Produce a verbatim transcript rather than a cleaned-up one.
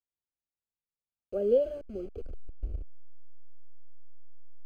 Валера мультик.